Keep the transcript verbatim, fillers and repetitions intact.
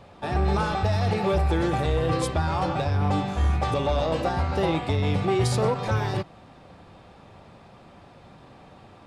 And my daddy with their heads bowed down, the love that they gave me so kind.